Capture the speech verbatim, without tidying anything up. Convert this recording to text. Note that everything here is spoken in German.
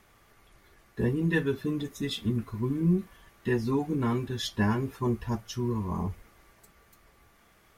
Dahinter befindet sich in Grün der sogenannte Stern von Tadjoura.